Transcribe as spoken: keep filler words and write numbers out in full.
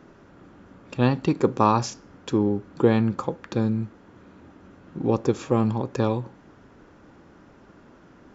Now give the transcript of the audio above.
Can I Take A Bus to Grand Copthorne Waterfront Hotel